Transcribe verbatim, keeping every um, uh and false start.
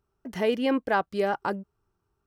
धैर्यं प्राप्य अग्